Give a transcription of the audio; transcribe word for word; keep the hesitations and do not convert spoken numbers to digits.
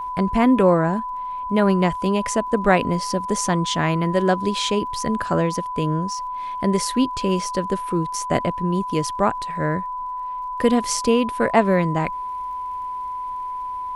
And Pandora, knowing nothing except the brightness of the sunshine and the lovely shapes and colors of things, and the sweet taste of the fruits that Epimetheus brought to her, could have stayed forever in that